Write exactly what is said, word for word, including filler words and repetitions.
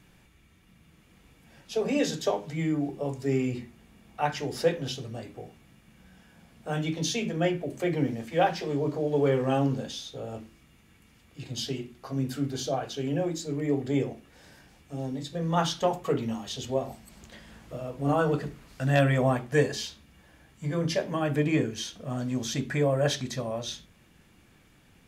So here's a top view of the actual thickness of the maple. And you can see the maple figuring. If you actually look all the way around this, uh, you can see it coming through the side. So you know it's the real deal. And it's been masked off pretty nice as well. Uh, when I look at an area like this, you go and check my videos and you'll see P R S guitars